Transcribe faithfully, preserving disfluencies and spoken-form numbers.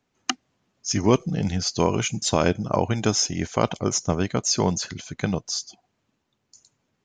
Sie wurden in historischen Zeiten auch in der Seefahrt als Navigationshilfe genutzt.